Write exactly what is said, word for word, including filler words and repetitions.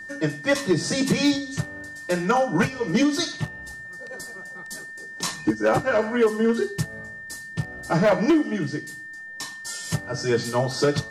and fifty C Ds and no real music? He said, I have real music. I have new music. I said, there's no such